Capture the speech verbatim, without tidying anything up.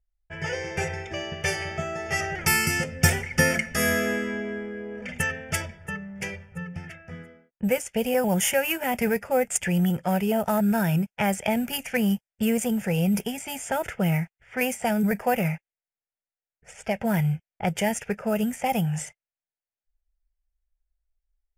This video will show you how to record streaming audio online as M P three using free and easy software, Free Sound Recorder. Step one. Adjust recording settings.